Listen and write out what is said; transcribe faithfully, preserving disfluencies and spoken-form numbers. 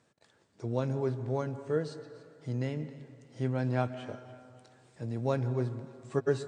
The one who was born first, he named Hiranyaksha. And the one who was first